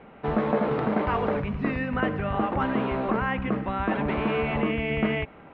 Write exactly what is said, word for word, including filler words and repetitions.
I was looking to my door, wondering if I could find a meaning.